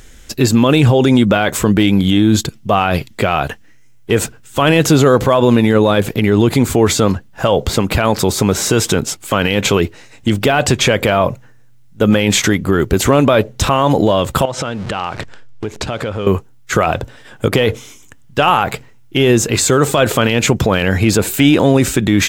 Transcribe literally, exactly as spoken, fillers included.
Is money holding you back from being used by God? If finances are a problem in your life and you're looking for some help, some counsel, some assistance financially, you've got to check out the Main Street Group. It's run by Tom Love, call sign Doc, with Tuckahoe Tribe. Okay, Doc is a certified financial planner. He's a fee-only fiduciary.